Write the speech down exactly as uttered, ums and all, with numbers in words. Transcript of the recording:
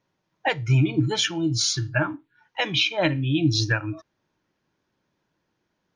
Ad d-tinim d acu i d ssebba amek armi i nezdeɣ da.